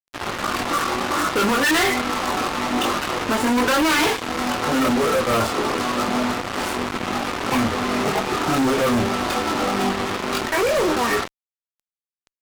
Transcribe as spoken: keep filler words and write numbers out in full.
Kemudian eh, masa mudanya eh? Lembut atas. Lembut lembut. Kamu apa?